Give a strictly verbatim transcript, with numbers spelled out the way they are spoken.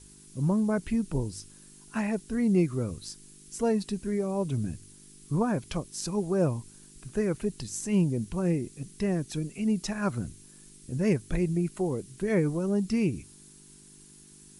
Among my pupils I have three Negroes, slaves to three aldermen, who I have taught so well that they are fit to sing and play at dance or in any tavern, and they have paid me for it very well indeed."